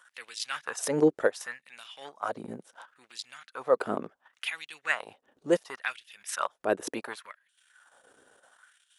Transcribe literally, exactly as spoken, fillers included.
There was not a single person in the whole audience who was not overcome, carried away, lifted out of himself by the speaker's words.